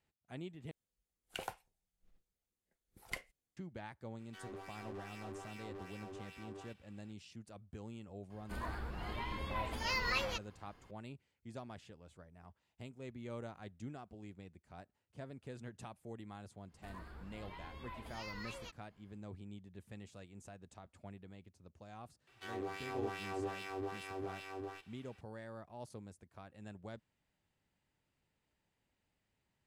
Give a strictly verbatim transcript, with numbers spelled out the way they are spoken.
I needed him two back going into the final round on Sunday at the Winter Championship, and then he shoots a billion over on the out of the top twenty. He's on my shit list right now. Hank Labiota, I do not believe made the cut. Kevin Kisner, top forty, minus one ten, nailed that. Ricky Fowler missed the cut, even though he needed to finish like inside the top twenty to make it to the playoffs. Like, big old missed the cut. Mito Pereira also missed the cut, and then Webb